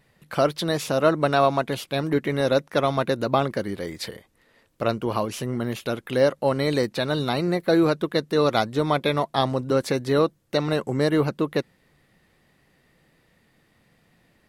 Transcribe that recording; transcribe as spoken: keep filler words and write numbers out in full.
ખર્ચને સરળ બનાવવા માટે સ્ટેમ્પ ડ્યુટીને રદ કરવા માટે દબાણ કરી રહી છે. પરંતુ હાઉસિંગ મિનિસ્ટર ક્લેર ઓનેલે ચેનલ નાઇનને કહ્યું હતું કે તેઓ રાજ્યો માટેનો આ મુદ્દો છે, જેઓ તેમણે ઉમેર્યું હતું કે